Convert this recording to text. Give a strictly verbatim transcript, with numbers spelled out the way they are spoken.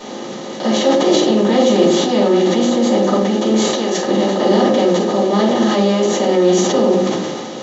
A shortage in graduates here with business and computing skills could have allowed them to command higher salaries too.